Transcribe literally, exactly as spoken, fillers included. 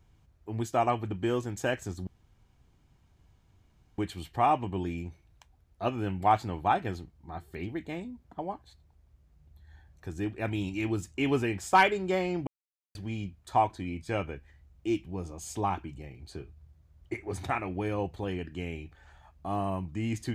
when we start off with the Bills and Texans, which was probably, other than watching the Vikings, my favorite game I watched. Because, it, I mean, it was it was an exciting game, but as we talked to each other, it was a sloppy game, too. It was not a well-played game. Um, these two